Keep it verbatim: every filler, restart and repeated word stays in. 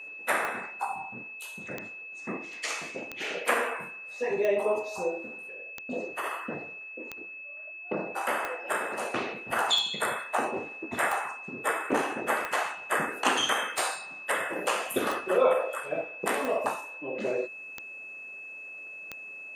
Second game, one to serve.